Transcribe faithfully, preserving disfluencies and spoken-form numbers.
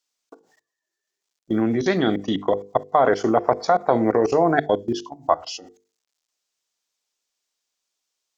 In un disegno antico appare sulla facciata un rosone oggi scomparso.